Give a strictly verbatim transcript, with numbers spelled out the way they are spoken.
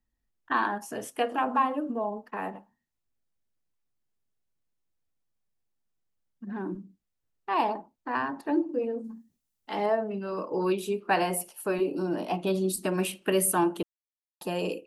Ah, só isso que é trabalho bom, cara. Uhum. É, tá tranquilo. É, amigo, hoje parece que foi. É que a gente tem uma expressão aqui que é